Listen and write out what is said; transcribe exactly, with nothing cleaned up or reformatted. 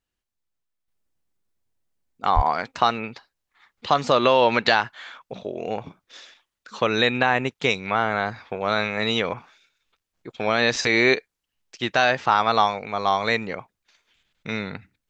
อ๋อท่อนท่อนโซโล่มันจะโอ้โหคนเล่นได้นี่เก่งมากนะผมกำลังอันนี้อยู่ผมกำลังจะซื้อกีตาร์ไฟฟ้ามาลองมาลองเล่นอยู่อืม